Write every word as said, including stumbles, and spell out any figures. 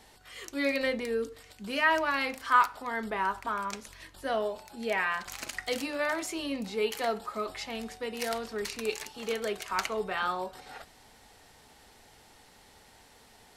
We are gonna do D I Y popcorn bath bombs. So yeah, if you've ever seen Jacob Crookshank's videos where she he did like Taco Bell